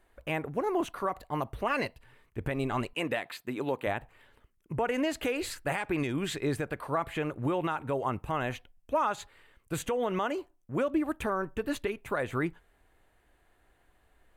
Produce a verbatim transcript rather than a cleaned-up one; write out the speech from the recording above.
and one of the most corrupt on the planet, depending on the index that you look at. But in this case, the happy news is that the corruption will not go unpunished. Plus, the stolen money will be returned to the state treasury.